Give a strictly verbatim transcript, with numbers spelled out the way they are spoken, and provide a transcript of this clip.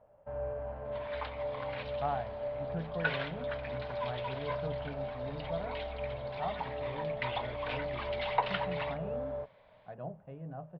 Hi, I'm Coach Cordelaney, and this is my video coaching newsletter. The topic today is teaching playing. I don't pay enough attention.